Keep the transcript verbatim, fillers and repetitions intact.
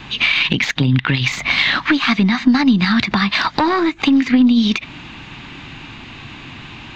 exclaimed Grace. "We have enough money now to buy all the things we need."